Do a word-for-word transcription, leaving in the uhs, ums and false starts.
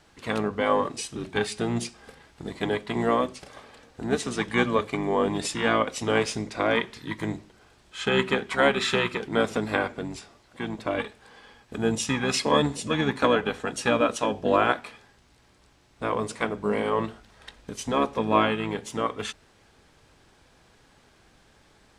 counterbalance the pistons and the connecting rods. And this is a good looking one. You see how it's nice and tight? You can shake it, try to shake it, nothing happens. Good and tight. And then see this one? Look at the color difference. See how that's all black? That one's kind of brown. It's not the lighting, it's not the sh